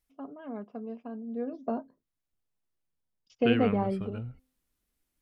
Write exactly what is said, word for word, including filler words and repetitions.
İnsanlar var tabii efendim diyoruz da şey de Neyi var geldi. mesela?